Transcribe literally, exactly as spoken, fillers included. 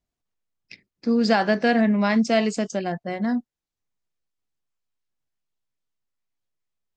तू ज्यादातर हनुमान चालीसा चलाता है ना?